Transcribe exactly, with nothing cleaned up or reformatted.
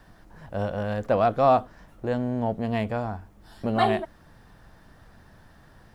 เออเออแต่ว่าก็เรื่องงบยังไงก็มึงว่าไง